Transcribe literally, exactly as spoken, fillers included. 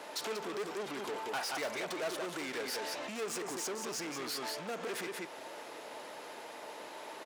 pelo poder público, hasteamento das bandeiras e execução dos hinos na prefeitura.